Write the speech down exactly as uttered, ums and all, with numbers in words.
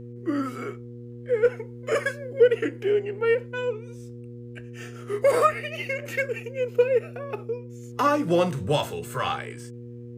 What are you doing in my house? What are you doing in my house? I want waffle fries.